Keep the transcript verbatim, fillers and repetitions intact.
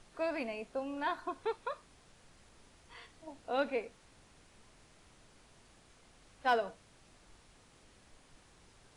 कोई भी नहीं, तुम ना ओके चलो